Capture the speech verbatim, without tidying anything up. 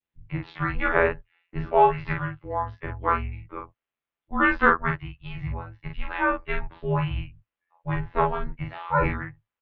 and straighten your head is all these different forms and why you need them. We're going to start with the easy ones. If you have employee, when someone is hired,